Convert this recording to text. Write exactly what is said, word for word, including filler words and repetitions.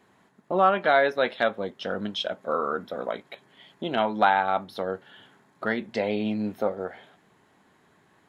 A lot of guys, like, have, like, German Shepherds, or, like, you know, Labs, or Great Danes, or